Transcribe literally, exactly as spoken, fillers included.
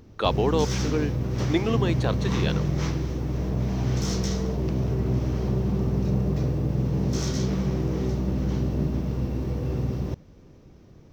Cupboard ഓപ്ഷനുകൾ നിങ്ങളുമായി ചർച്ച ചെയ്യാനോ?